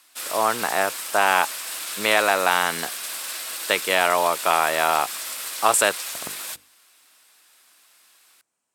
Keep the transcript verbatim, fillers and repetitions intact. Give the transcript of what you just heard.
on, että mielellään tekee ruokaa ja asettaa